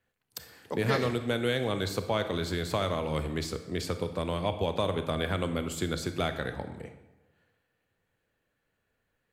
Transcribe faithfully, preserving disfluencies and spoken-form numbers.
Okay. Niin hän on nyt mennyt Englannissa paikallisiin sairaaloihin, missä, missä tota, noin apua tarvitaan, niin hän on mennyt sinne sitten lääkärihommiin.